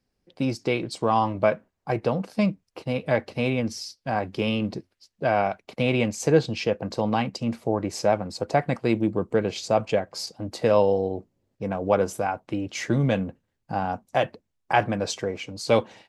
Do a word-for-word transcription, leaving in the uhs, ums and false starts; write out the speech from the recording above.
these dates wrong, but I don't think Cana uh, Canadians uh, gained uh, Canadian citizenship until nineteen forty-seven. So technically, we were British subjects until, you know, what is that? The Truman uh, ad administration. So